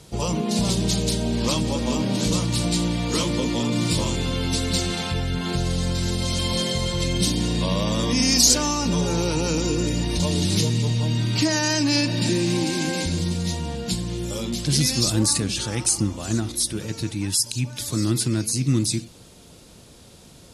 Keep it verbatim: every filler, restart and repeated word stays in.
Peace on earth, can it be? Das ist wohl eines der schrägsten Weihnachtsduette, die es gibt, von neunzehnhundertsiebenundsiebzig.